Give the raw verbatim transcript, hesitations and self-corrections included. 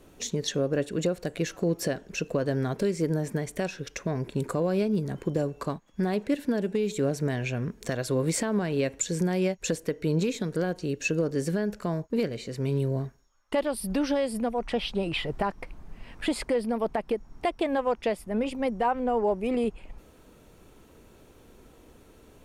Nie trzeba brać udziału w takiej szkółce. Przykładem na to jest jedna z najstarszych członkiń koła, Janina Pudełko. Najpierw na ryby jeździła z mężem, teraz łowi sama i jak przyznaje, przez te pięćdziesiąt lat jej przygody z wędką wiele się zmieniło. Teraz dużo jest nowocześniejsze, tak? Wszystko jest nowo, takie, takie nowoczesne. Myśmy dawno łowili